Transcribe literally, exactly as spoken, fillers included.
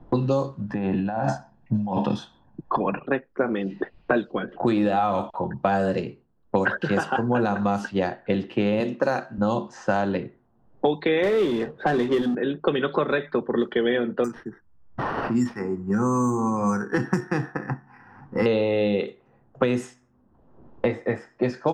mundo de las motos. Correctamente, tal cual. Cuidado, compadre, porque es como la mafia, el que entra no sale. Ok, sale, y el, el camino correcto, por lo que veo, entonces. Sí, señor. eh, pues, es, es, es